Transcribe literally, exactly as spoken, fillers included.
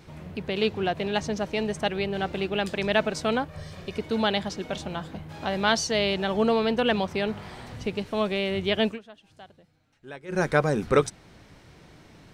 y película. Tienes la sensación de estar viendo una película en primera persona y que tú manejas el personaje. Además, eh, en algunos momentos la emoción sí que es como que llega incluso a asustarte. La guerra acaba el próximo...